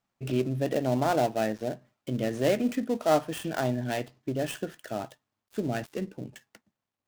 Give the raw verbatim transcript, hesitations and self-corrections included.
Gegeben wird er normalerweise in derselben typografischen Einheit wie der Schriftgrad, zumeist in Punkt.